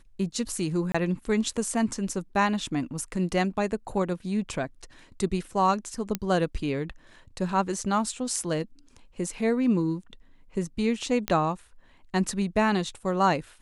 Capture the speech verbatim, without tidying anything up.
A gypsy who had infringed the sentence of banishment was condemned by the court of Utrecht to be flogged till the blood appeared, to have his nostrils slit, his hair removed, his beard shaved off, and to be banished for life.